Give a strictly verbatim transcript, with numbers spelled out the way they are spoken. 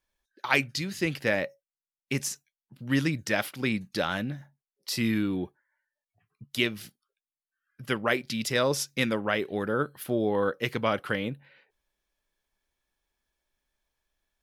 I do think that it's really deftly done to give the right details in the right order for Ichabod Crane.